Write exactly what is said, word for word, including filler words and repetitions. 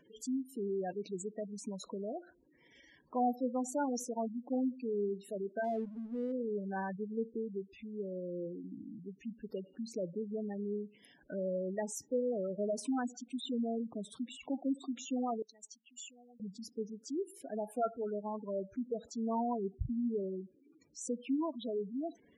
et avec les établissements scolaires. Quand en faisant ça, on s'est rendu compte qu'il ne fallait pas oublier, et on a développé depuis, euh, depuis peut-être plus la deuxième année euh, l'aspect euh, relation institutionnelle, co-construction avec l'institution du dispositif, à la fois pour le rendre plus pertinent et plus euh, secure, j'allais dire.